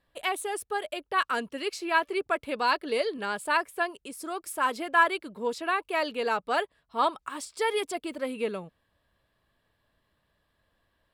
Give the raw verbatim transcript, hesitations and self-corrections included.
ISS पर एकटा अन्तरिक्ष यात्री पठेबाक लेल नासाक सङ्ग इसरोक साझेदारीक घोषणा कयल गेला पर हम आश्चर्यचकित रहि गेलहुँ।